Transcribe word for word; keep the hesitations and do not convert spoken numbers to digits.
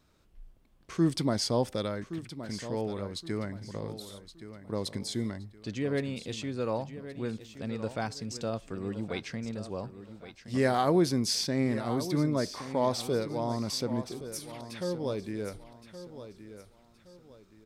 prove to myself that I could control what I was doing, what I was, what I was consuming. Did you have any issues at all with any of the fasting stuff, or were you weight training as well? Yeah, I was insane. I was doing like CrossFit while on a seventy. It's a terrible idea. Terrible idea.